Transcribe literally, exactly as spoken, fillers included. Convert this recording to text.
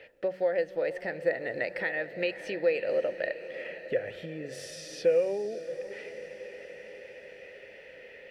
before his voice comes in, and it kind of makes you wait a little bit. Yeah, he's so